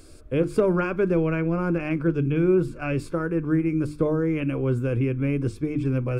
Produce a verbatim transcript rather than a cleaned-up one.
It's so rapid that when I went on to anchor the news, I started reading the story, and it was that he had made the speech, and then by the